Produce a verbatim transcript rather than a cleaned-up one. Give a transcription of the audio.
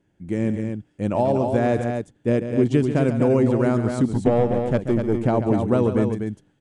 again, and all and of that, that, that was just kind of noise around the Super Bowl that kept the, the Cowboys relevant.